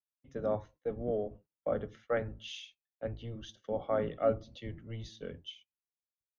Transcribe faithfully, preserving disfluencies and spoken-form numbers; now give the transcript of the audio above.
After the war by the French and used for high altitude research.